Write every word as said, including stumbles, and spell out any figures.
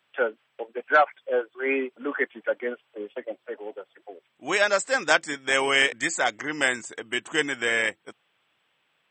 of the draft as we look at it against the second stakeholders report. We understand that there were disagreements between the